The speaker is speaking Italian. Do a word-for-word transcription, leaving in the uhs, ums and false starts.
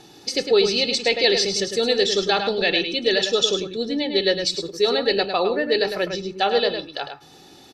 Queste poesie rispecchia le sensazioni del soldato Ungaretti, della sua solitudine, della distruzione, della paura e della fragilità della vita.